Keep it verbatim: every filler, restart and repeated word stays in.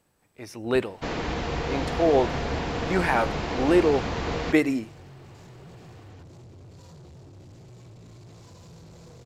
is little. Being told you have little bitty